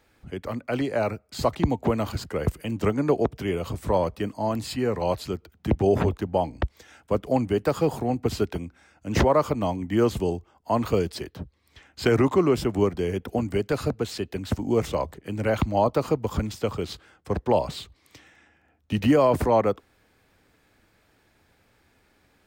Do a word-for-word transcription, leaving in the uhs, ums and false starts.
het aan L E R Saki Mokoena geskryf en dringende optrede gevra teen A N C-raadslid Tebogo Tebang, wat onwettige grondbesitting in Swartgenang deels wil aangehits het. Sy roekelose woorde het onwettige besittings veroorsaak en regmatige begunstigdes verplaas. Die D A vra dat